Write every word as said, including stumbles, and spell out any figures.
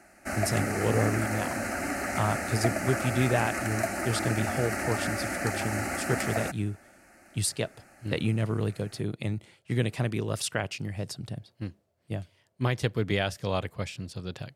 and saying, well, what do I read now? Because uh, if, if you do that, you're, there's going to be whole portions of scripture, scripture that you you skip, mm. that you never really go to, and you're going to kind of be left scratching your head sometimes. Mm. Yeah. My tip would be ask a lot of questions of the text.